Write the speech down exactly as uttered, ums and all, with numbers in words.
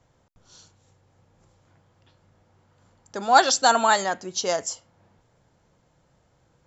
ты можешь нормально отвечать